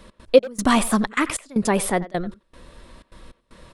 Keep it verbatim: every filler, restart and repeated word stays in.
It was by some accident I said them.